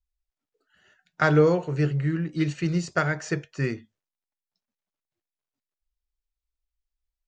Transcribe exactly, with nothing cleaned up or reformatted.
Alors, ils finissent par accepter.